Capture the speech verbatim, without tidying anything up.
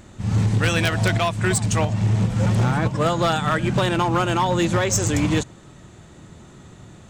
really never took it off cruise control. All right. Well, uh, are you planning on running all of these races, or you just